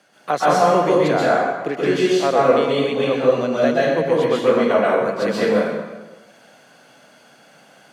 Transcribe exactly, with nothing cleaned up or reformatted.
Assam प्रभिन्सआ British भारतनि मैखोम मोनदाइन प्रभिन्सफोरनि मादाव मोनसेमोन।